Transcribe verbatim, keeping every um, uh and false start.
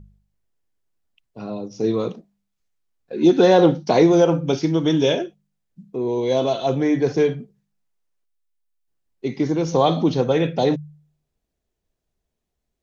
हाँ सही बात। ये तो यार टाइम अगर मशीन में मिल जाए तो यार आदमी जैसे, एक किसी ने सवाल पूछा था कि टाइम,